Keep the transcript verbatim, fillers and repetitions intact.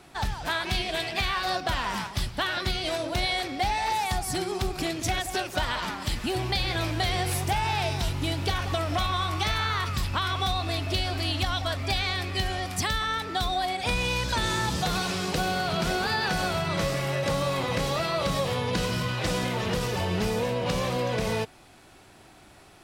I need an alibi. Find me a witness who can testify. You made a mistake. You got the wrong guy. I'm only guilty of a damn good time. No, it ain't my fault. Oh, oh, oh, oh, oh, oh.